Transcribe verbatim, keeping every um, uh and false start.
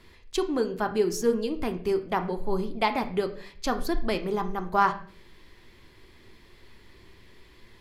chúc mừng và biểu dương những thành tựu Đảng bộ khối đã đạt được trong suốt bảy mươi lăm năm qua.